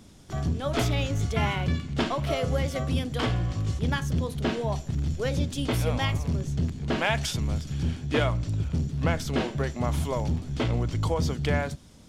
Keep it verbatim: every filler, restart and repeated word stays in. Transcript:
No chains, Dag. Okay, where's your B M W? You're not supposed to walk. Where's your Jeeps, your Maximus? Maximus? Yo, Maximus will break my flow. And with the cost of gas